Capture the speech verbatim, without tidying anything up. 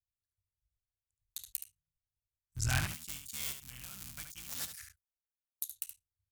Zanen keke mai launin baƙi milk.